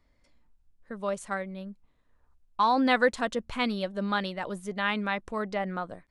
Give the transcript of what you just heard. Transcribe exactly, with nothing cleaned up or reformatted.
her voice hardening. "I'll never touch a penny of the money that was denied my poor dead mother."